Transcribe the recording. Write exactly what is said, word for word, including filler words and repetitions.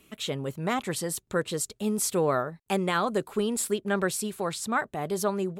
action with mattresses purchased in-store. And now the Queen Sleep Number C four Smart Bed is only